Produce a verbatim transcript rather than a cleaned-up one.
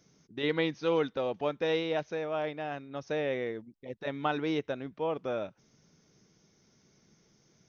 Dime insulto, ponte ahí a hacer vainas, no sé, que estén mal vistas, no importa.